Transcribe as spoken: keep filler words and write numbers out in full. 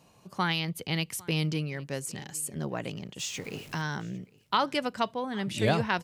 clients and expanding your business in the wedding industry? Um, I'll give a couple, and I'm sure yeah. you have